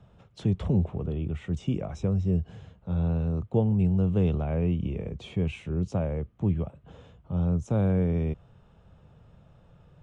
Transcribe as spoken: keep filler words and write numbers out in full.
最痛苦的一个时期啊，相信呃光明的未来也确实在不远。呃，在